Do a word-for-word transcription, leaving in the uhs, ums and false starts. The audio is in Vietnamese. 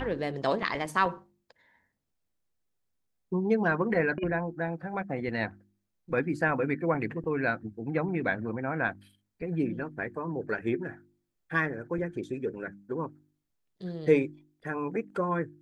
rồi về mình đổi lại là xong. Nhưng mà vấn đề là tôi đang đang thắc mắc này vậy nè. Bởi vì sao? Bởi vì cái quan điểm của tôi là cũng giống như bạn vừa mới nói là cái gì nó phải có, một là hiếm nè, hai là nó có giá trị sử dụng nè, đúng không? Ừ. Thì thằng Bitcoin